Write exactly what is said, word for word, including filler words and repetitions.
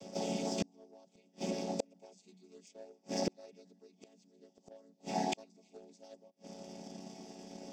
Show. I did the breakdance, we got the corner. Like the flow is live.